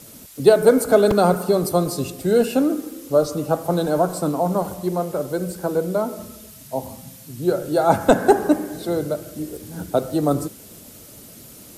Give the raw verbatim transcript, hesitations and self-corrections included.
Der Adventskalender hat vierundzwanzig Türchen. Ich weiß nicht, hat von den Erwachsenen auch noch jemand Adventskalender? Auch hier, ja, schön, hat jemand